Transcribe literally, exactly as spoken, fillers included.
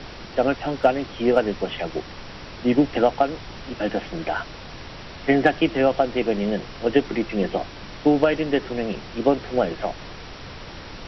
입장을 평가하는 기회가 될 것이라고 미국 백악관이 밝혔습니다. 벤 사키 백악관 대변인은 어제 브리핑에서 조 바이든 대통령이 이번 통화에서